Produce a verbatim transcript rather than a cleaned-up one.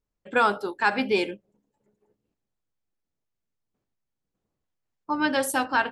Pronto, cabideiro. Oh, meu Deus do céu, claro